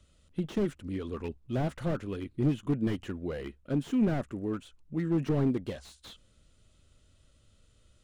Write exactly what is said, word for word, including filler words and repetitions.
He chaffed me a little, laughed heartily in his good-natured way, and soon afterwards we rejoined the guests.